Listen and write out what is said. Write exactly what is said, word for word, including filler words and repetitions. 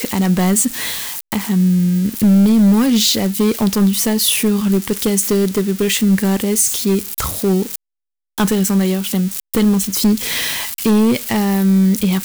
à la base. Euh, mais moi j'avais entendu ça sur le podcast de The Vibration Goddess, qui est trop intéressant d'ailleurs, j'aime tellement cette fille. Et, euh, et